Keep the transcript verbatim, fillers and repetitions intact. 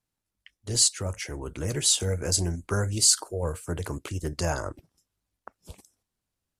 This structure would later serve as an impervious core for the completed dam.